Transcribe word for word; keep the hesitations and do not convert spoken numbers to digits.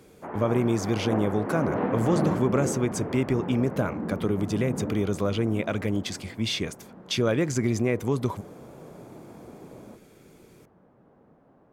Во время извержения вулкана в воздух выбрасывается пепел и метан, который выделяется при разложении органических веществ. Человек загрязняет воздух